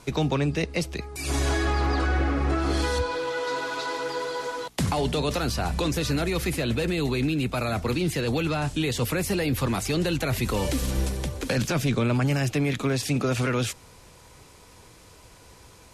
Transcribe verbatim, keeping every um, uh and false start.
¿Qué componente este? Autocotransa, concesionario oficial B M W y Mini para la provincia de Huelva, les ofrece la información del tráfico. El tráfico en la mañana de este miércoles cinco de febrero es